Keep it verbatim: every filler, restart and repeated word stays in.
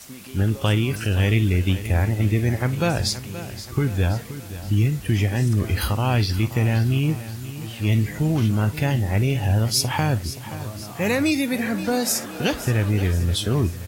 من طريق غير الذي كان عند ابن عباس. كل ذا ينتج عنه إخراج لتلاميذ ينحون ما كان عليه هذا الصحابي. تلاميذ ابن عباس غير تلاميذ ابن مسعود.